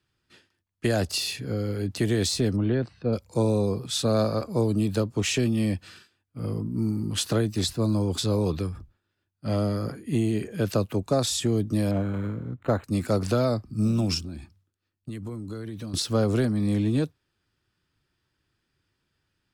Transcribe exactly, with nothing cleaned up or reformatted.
пять-семь лет о, о недопущении строительства новых заводов. И этот указ сегодня как никогда нужный. Не будем говорить, он своевременный или нет.